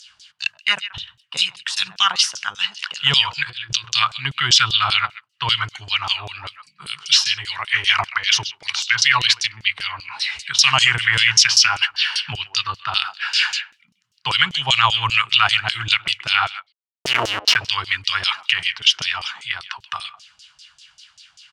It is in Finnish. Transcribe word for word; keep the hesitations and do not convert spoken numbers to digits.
kehityksen parissa tällä hetkellä? Joo, eli tota, nykyisellään toimenkuvana on Senior E R P Support Specialisti, mikä on sanahirviö itsessään, mutta tota, toimenkuvana on lähinnä ylläpitää sen toimintoja, kehitystä ja, ja tota,